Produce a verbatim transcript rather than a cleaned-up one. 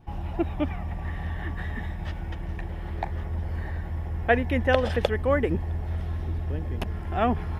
How do you can tell if it's recording? It's blinking. Oh.